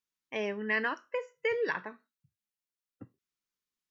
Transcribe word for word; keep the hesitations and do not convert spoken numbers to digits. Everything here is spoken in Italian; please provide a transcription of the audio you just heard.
È una notte stellata.